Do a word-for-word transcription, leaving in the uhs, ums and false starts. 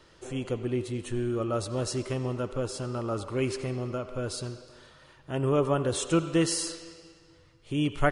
ability to, Allah's mercy came on that person, Allah's grace came on that person. And whoever understood this, he practiced